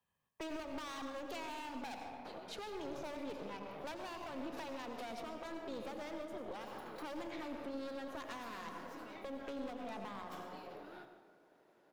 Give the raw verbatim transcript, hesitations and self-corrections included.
ตีมโรงพยาบาลหรือแกแบบช่วงนี้โควิดไงแล้วพอคนที่ไปงานแกช่วงต้นปีก็จะรู้สึกว่าเขามันไฮจีนมันสะอาดเป็นตีมโรงพยาบาล